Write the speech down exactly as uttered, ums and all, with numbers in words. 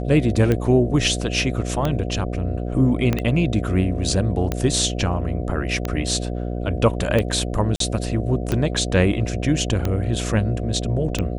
Lady Delacour wished that she could find a chaplain who in any degree resembled this charming parish priest, and Doctor X promised that he would the next day introduce to her his friend Mister Morton.